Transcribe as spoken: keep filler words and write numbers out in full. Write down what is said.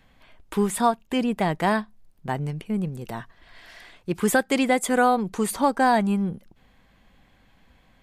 부서뜨리다가 맞는 표현입니다. 이 부서뜨리다처럼 부서가 아닌